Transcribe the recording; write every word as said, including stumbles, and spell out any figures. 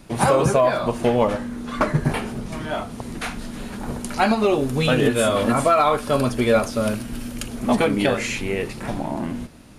was so soft before. Oh yeah. I'm a little weenie though. How about I would film once we get outside? Oh, couldn't kill shit. Come on.